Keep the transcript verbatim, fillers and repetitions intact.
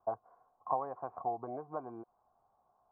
قوية فشخ. وبالنسبة لل